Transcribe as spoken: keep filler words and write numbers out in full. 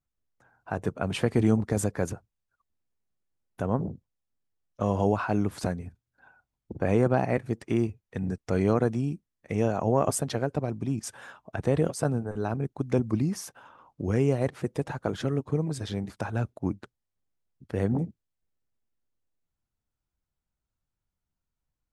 هتبقى مش فاكر يوم كذا كذا. تمام. اه هو حله في ثانية. فهي بقى عرفت ايه ان الطيارة دي، هي هو اصلا شغال تبع البوليس. اتاري اصلا ان اللي عامل الكود ده البوليس، وهي عرفت تضحك على شارلوك هولمز عشان يفتح لها الكود. فاهمني؟